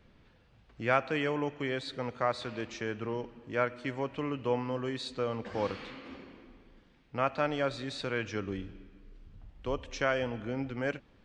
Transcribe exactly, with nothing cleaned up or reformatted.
Iată, eu locuiesc în casă de cedru, iar chivotul Domnului stă în cort. Natan i-a zis regelui: tot ce ai în gând mergi